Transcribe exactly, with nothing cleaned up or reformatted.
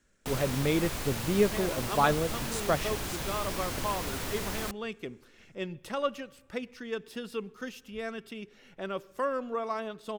who had made it the vehicle of violent expression. The God of our fathers, Abraham Lincoln, intelligence, patriotism, Christianity, and a firm reliance on